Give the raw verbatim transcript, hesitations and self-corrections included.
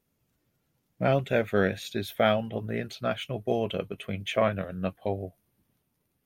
Mount Everest is found on the international border between China and Nepal.